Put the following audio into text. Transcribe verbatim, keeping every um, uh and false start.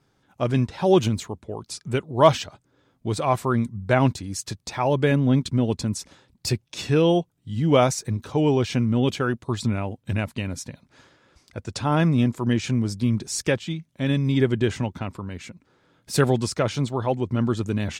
of intelligence reports that Russia was offering bounties to Taliban-linked militants to kill U S and coalition military personnel in Afghanistan. At the time, the information was deemed sketchy and in need of additional confirmation. Several discussions were held with members of the National